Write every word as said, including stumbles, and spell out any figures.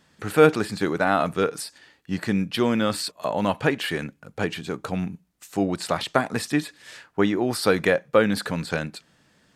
prefer to listen to it without adverts, you can join us on our Patreon at patreon.com forward slash backlisted, where you also get bonus content